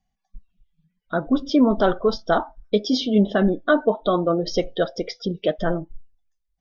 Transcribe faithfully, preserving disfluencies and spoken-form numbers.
Agustí Montal Costa est issu d'une famille importante dans le secteur textile catalan.